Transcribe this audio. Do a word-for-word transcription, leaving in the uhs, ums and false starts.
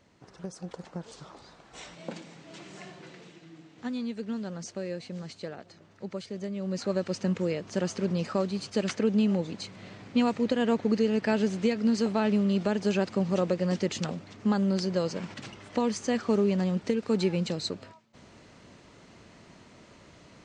które są tak bardzo chore. Ania nie wygląda na swoje osiemnaście lat. Upośledzenie umysłowe postępuje. Coraz trudniej chodzić, coraz trudniej mówić. Miała półtora roku, gdy lekarze zdiagnozowali u niej bardzo rzadką chorobę genetyczną – mannozydozę. W Polsce choruje na nią tylko dziewięć osób.